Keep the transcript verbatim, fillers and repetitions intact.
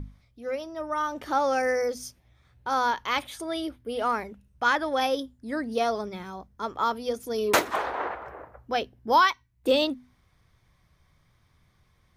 You're in the wrong colors. Uh, actually, we aren't. By the way, you're yellow now. I'm obviously... Wait, what? Didn't...